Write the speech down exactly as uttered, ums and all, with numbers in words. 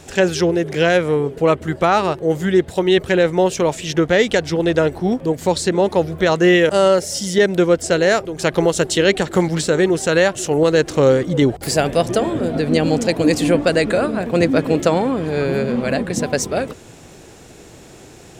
treize journées de grève pour la plupart, ont vu les premiers prélèvements sur leur fiche de paye, quatre journées d'un coup. Donc forcément, quand vous perdez un sixième de votre salaire, donc ça commence à tirer, car comme vous le savez, nos salaires sont loin d'être idéaux. C'est important de venir montrer qu'on n'est toujours pas d'accord, qu'on n'est pas content, euh, voilà, que ça passe pas.